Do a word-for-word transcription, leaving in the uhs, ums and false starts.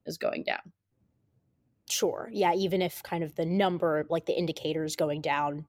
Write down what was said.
is going down. Sure. Yeah. Even if kind of the number, like the indicator is going down